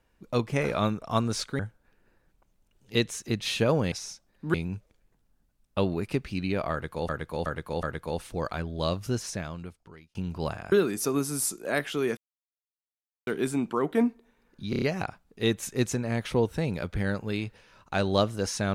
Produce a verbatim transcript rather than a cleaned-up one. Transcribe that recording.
Okay, on on the screen, it's it's showing a Wikipedia article, article, article, article for "I love the sound of breaking glass." Really? So this is actually a there isn't broken? Yeah, it's it's an actual thing. Apparently, I love the sound